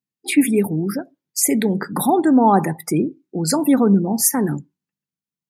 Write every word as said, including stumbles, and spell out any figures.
L'étuvier rouge s'est donc grandement adapté aux environnements salins.